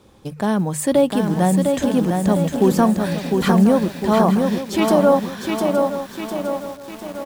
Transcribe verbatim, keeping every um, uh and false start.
그러니까 뭐 쓰레기 무단 투기부터 뭐 고성 당뇨부터 실제로 실제로 실제로